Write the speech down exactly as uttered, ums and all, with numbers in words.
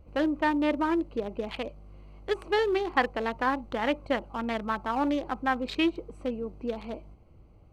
Film का निर्माण किया गया है। इस फिल्म में हर कलाकार, डायरेक्टर और निर्माताओं ने अपना विशेष सहयोग दिया है।